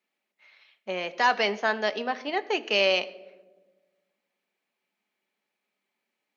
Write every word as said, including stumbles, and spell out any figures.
Eh, estaba pensando, imagínate que